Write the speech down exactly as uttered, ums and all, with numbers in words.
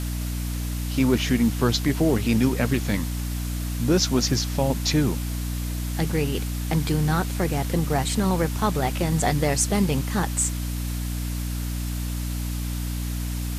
He was shooting first before he knew everything. This was his fault too. Agreed, and do not forget congressional Republicans and their spending cuts.